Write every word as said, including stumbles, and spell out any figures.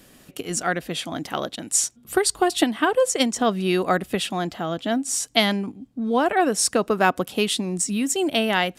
is artificial intelligence. First question, how does Intel view artificial intelligence, and what are the scope of applications using A I